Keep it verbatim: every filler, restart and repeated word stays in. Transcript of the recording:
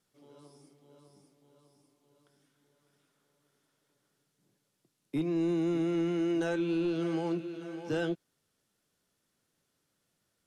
إن المتقين